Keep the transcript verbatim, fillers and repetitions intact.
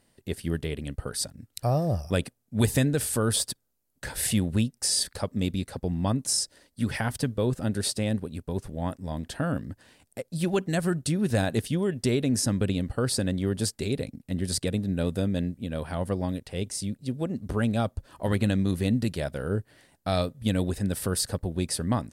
if you were dating in person. Ah. Like within the first few weeks, maybe a couple months, you have to both understand what you both want long term. You would never do that if you were dating somebody in person and you were just dating and you're just getting to know them and, you know, however long it takes, you, you wouldn't bring up, are we going to move in together, uh, you know, within the first couple weeks or months.